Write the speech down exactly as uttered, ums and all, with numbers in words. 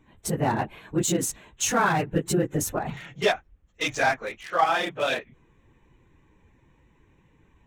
to that, which is try, but do it this way. Yeah, exactly. Try, but